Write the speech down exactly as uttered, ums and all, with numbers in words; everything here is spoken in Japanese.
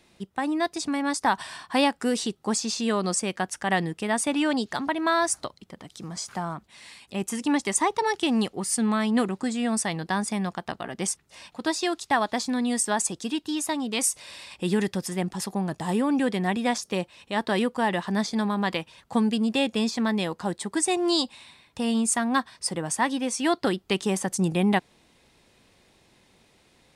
いっぱいになってしまいました。早く引っ越し仕様の生活から抜け出せるように頑張りますといただきました。えー、続きまして埼玉県にお住まいのろくじゅうよんさいの男性の方からです。今年起きた私のニュースはセキュリティ詐欺です。えー、夜突然パソコンが大音量で鳴り出して、えー、あとはよくある話のままでコンビニで電子マネーを買う直前に店員さんがそれは詐欺ですよと言って警察に連絡。